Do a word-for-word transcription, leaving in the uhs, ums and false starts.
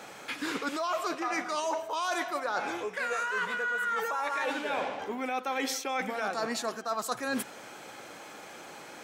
Nossa, o Gui ficou eufórico, viado. O Gui ainda conseguiu falar, cara. O Gunel tava em choque, cara. Mano, eu tava em choque, eu tava só querendo...